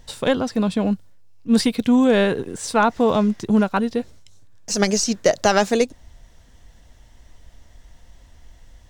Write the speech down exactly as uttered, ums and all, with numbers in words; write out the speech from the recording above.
forældres generation. Måske kan du øh, svare på, om hun har ret i det? Altså man kan sige, der, der er i hvert fald ikke